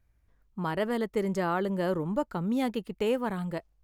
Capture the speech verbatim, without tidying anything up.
மர வேல தெரிஞ்ச ஆளுங்க ரொம்ப கம்மியாகிக்கிட்டே வராங்க.